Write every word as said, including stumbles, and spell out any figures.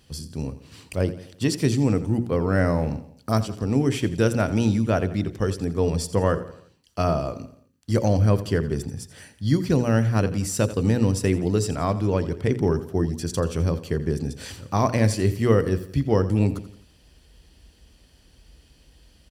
What's it doing? Like, just because you're in a group around entrepreneurship does not mean you got to be the person to go and start um, your own healthcare business. You can learn how to be supplemental and say, well, listen, I'll do all your paperwork for you to start your healthcare business. I'll answer if you're if people are doing